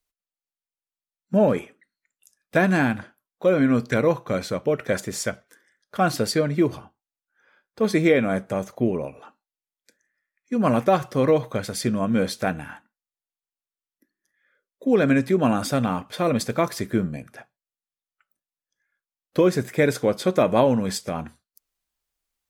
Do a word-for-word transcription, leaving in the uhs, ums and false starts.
Moi! Tänään kolme minuuttia rohkaisua podcastissa kanssasi on Juha. Tosi hienoa, että olet kuulolla. Jumala tahtoo rohkaista sinua myös tänään. Kuulemme nyt Jumalan sanaa psalmista kaksikymmentä. Toiset kerskovat sotavaunuistaan,